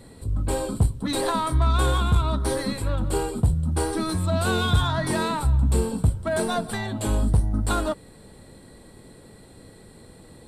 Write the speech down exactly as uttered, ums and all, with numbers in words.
We are marching to Zion, where the